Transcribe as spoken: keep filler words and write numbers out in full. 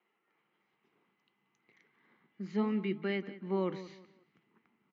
Zombie Bed Wars.